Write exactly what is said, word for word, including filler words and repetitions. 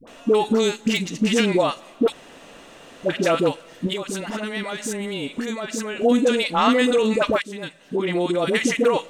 또 그 기준과 할지라도 이것은 하나님의 말씀이니 그 말씀을 온전히 아멘으로 응답할 수 있는 우리 모두가 될 수 있도록